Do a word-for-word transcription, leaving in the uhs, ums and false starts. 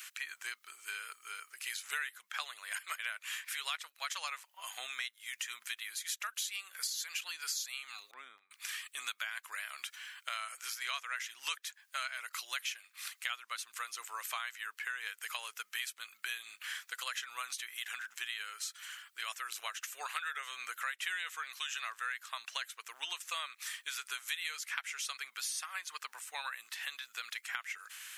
the the the, the case very compellingly, I might add. If you watch, watch a lot of homemade YouTube videos, you start seeing essentially the same room in the background. Uh, this is the author actually looked uh, at a collection gathered by some friends over a five-year period. They call it the Basement Bin. The collection runs to eight hundred videos. The author has watched four hundred of them. The criteria for inclusion are very complex, but the rule of thumb is that the videos capture something besides what the performer intended them to capture.